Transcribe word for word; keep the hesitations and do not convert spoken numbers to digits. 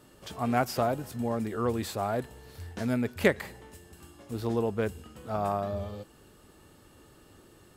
on that side. It's more on the early side. And then the kick was a little bit uh,